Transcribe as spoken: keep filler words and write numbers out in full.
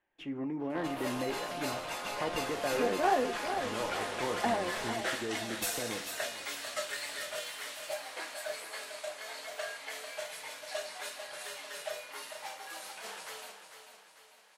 She renewable energy didn't make, you know, help her get that right. Right, right. No, of course. Uh, as soon as she goes into the Senate.